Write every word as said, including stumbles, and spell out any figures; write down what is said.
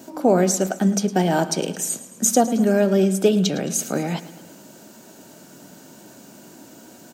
course of antibiotics. Stopping early is dangerous for your health.